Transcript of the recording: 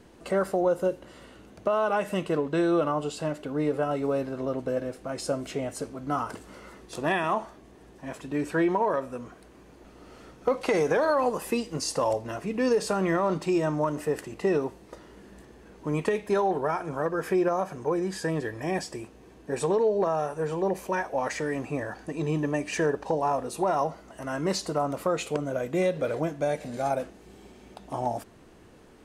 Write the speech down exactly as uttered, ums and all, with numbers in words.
careful with it, but I think it'll do, and I'll just have to reevaluate it a little bit if by some chance it would not. So now I have to do three more of them. Okay, there are all the feet installed. Now if you do this on your own T M one fifty-two, when you take the old rotten rubber feet off, and boy, these things are nasty, there's a little uh, there's a little flat washer in here that you need to make sure to pull out as well, and I missed it on the first one that I did, but I went back and got it all.